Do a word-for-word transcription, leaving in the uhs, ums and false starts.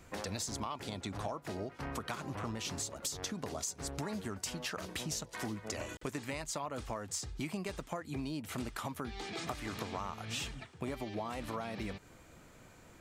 Dennis's mom can't do carpool. Forgotten permission slips, tuba lessons. Bring your teacher a piece of fruit day. With Advance Auto Parts, you can get the part you need from the comfort of your garage. We have a wide variety of